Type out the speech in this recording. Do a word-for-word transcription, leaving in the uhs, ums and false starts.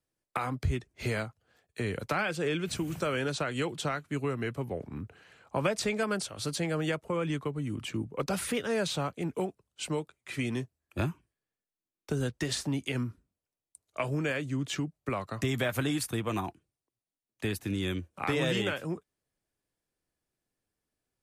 armpit hair. Øh, og der er altså elleve tusind, der har været inde og sagt, jo tak, vi ryger med på vognen. Og hvad tænker man så? Så tænker man, jeg prøver lige at gå på YouTube. Og der finder jeg så en ung, smuk kvinde, ja, der hedder Destiny M. Og hun er YouTube-blogger. Det er i hvert fald ikke et strippernavn. Destiny M. Ej, det er ligner, det hun...